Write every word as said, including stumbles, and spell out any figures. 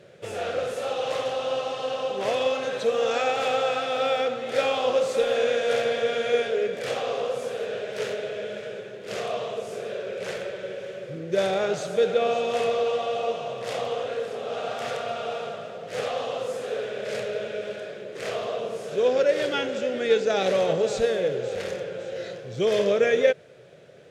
دست بدار زهره منظومه زهرا حسین زهره